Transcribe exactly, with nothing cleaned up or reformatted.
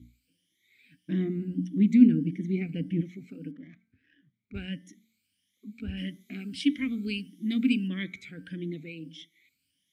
Um, we do know because we have that beautiful photograph. But but um, she probably, nobody marked her coming of age.